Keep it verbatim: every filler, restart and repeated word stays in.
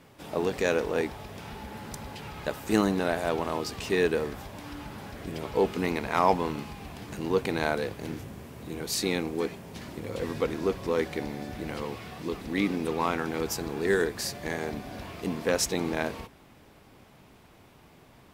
I look at it like that feeling that I had when I was a kid of, you know, opening an album and looking at it and, you know, seeing what, you know, everybody looked like and, you know, look, reading the liner notes and the lyrics and investing that